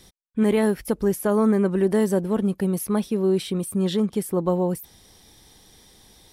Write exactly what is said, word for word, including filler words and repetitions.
Ныряю в теплый салон и наблюдаю за дворниками, смахивающими снежинки с лобового стекла.